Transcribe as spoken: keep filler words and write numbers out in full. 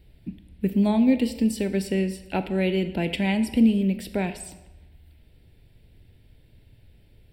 with longer distance services operated by TransPennine Express.